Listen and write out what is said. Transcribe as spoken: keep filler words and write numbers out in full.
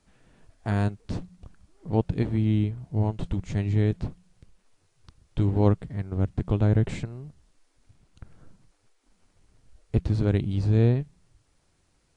And what if we want to change it to work in vertical direction? It is very easy.